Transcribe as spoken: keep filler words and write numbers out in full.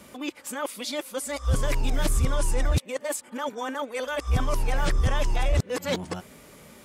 We snow fish for say, you know, see no, say no, get this, no one will get more, get out, that I get